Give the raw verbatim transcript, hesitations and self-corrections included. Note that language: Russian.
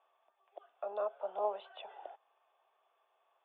анапа новости